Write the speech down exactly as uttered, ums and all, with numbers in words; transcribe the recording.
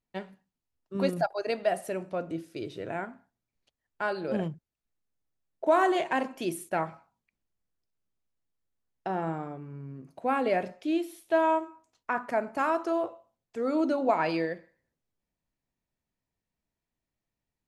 Mm, Questa potrebbe essere un po' difficile, eh? Allora, mm. quale artista, ehm, quale artista ha cantato Through the Wire?